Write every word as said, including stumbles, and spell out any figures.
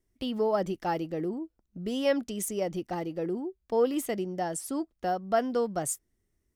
to ಅಧಿಕಾರಿಗಳು, BMTC ಅಧಿಕಾರಿಗಳು, ಪೊಲೀಸರಿಂದ ಸೂಕ್ತ ಬಂದೋಬಸ್ತ್